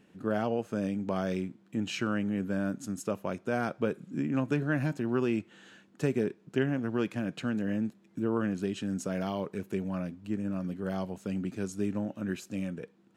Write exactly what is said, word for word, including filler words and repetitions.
gravel thing by insuring events and stuff like that. But, you know, they're going to have to really take a, they're going to have to really kind of turn their in, their organization inside out if they want to get in on the gravel thing, because they don't understand it.